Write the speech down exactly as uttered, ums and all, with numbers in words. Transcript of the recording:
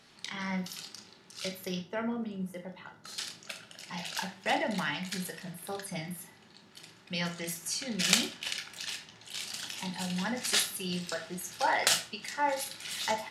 and it's a thermal mini zipper pouch. I, a friend of mine who's a consultant mailed this to me, and I wanted to see what this was because I've